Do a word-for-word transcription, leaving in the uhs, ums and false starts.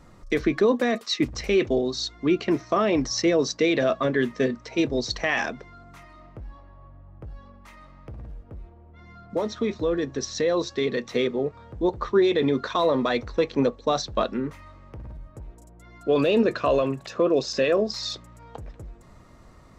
If we go back to tables, we can find sales data under the tables tab. Once we've loaded the sales data table, we'll create a new column by clicking the plus button. We'll name the column Total Sales.